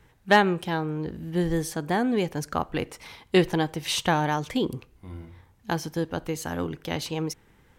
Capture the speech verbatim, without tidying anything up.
Vem kan bevisa den vetenskapligt utan att det förstör allting? Mm. Alltså typ att det är så här olika kemiska